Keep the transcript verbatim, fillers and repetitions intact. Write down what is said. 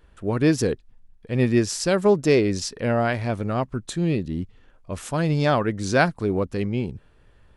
What is it? And it is several days ere I have an opportunity of finding out exactly what they mean.